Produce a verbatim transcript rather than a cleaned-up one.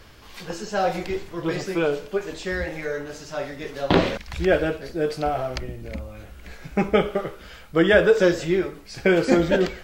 This is how you get, we're Doesn't basically fit. putting a chair in here, and this is how you're getting to L A. Yeah, that, that's not how I'm getting to L A. But yeah, that says you. Says you.